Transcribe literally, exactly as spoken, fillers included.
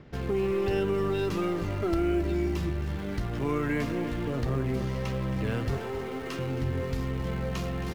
Never ever heard you pour anybody down.